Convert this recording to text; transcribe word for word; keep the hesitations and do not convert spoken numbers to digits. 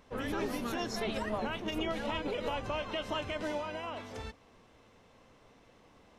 Then you're attacking my boat just like everyone else.